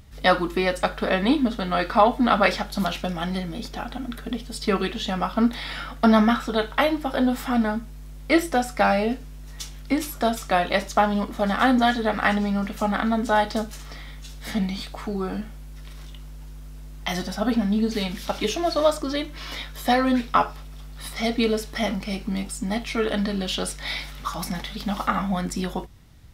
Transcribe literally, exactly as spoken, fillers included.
Ja gut, wir jetzt aktuell nicht, müssen wir neu kaufen, aber ich habe zum Beispiel Mandelmilch da, damit könnte ich das theoretisch ja machen. Und dann machst du das einfach in eine Pfanne. Ist das geil? Ist das geil? Erst zwei Minuten von der einen Seite, dann eine Minute von der anderen Seite. Finde ich cool. Also das habe ich noch nie gesehen. Habt ihr schon mal sowas gesehen? Farin Up. Fabulous Pancake Mix. Natural and Delicious. Du brauchst natürlich noch Ahornsirup.